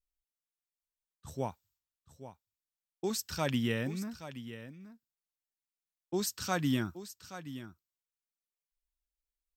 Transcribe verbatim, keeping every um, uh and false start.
trois, trois. Australienne, australienne. Australien, australien.